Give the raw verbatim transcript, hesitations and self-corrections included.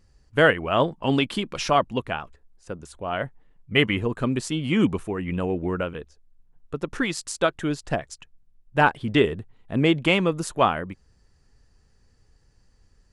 "Very well, only keep a sharp lookout," said the squire. "Maybe he'll come to see you before you know a word of it." But the priest stuck to his text. That he did, and made game of the squire.